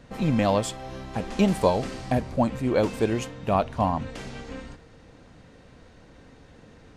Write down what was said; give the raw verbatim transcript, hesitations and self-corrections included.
Email us at info at point view outfitters dot com.